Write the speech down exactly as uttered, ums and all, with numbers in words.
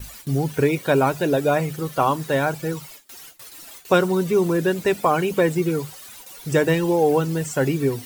मूं टे कलाक लॻाए हिकिड़ो तामु तयारु कयो, पर मुंहिंजी उमेदुनि ते पाणी पइजी वियो, जॾहिं उहो ओवन में सड़ी वियो।